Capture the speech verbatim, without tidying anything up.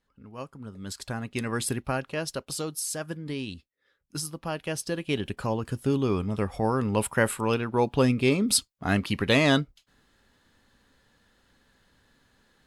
And welcome to the Miskatonic University Podcast, episode seventy. This is the podcast dedicated to Call of Cthulhu and other horror and Lovecraft-related role-playing games. I'm Keeper Dan.